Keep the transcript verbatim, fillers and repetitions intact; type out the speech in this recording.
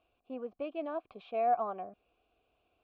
He was big enough to share honor.